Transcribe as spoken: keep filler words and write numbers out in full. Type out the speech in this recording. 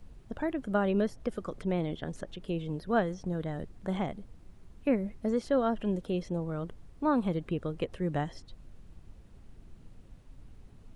The part of the body most difficult to manage on such occasions was, no doubt, the head. Here, as is so often the case in the world, long-headed people get through best.